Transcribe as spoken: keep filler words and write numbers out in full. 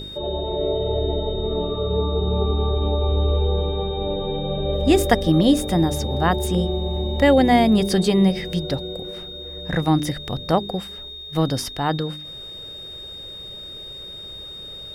Jest takie miejsce na Słowacji pełne niecodziennych widoków, rwących potoków, wodospadów,